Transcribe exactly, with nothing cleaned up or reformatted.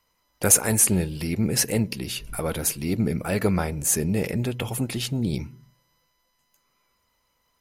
Das einzelne Leben ist endlich, aber das Leben im allgemeinen Sinne endet hoffentlich nie.